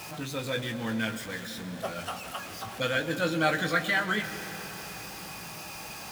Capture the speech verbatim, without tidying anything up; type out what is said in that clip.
Who says I need more Netflix? And, uh, but it doesn't matter because I can't read.